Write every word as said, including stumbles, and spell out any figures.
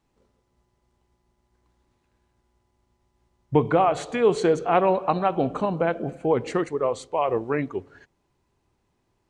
But God still says, I don't, I'm not going to come back for a church without spot or wrinkle.